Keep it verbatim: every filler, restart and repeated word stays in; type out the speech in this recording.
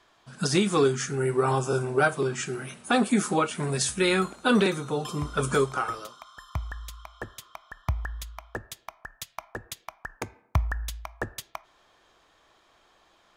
as evolutionary rather than revolutionary. Thank you for watching this video. I'm David Bolton of Go Parallel.